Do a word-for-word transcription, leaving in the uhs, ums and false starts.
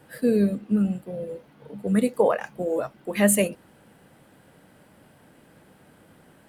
คือมึงกูกูไม่ได้โกรธอะกูแบบกูแค่เซ็ง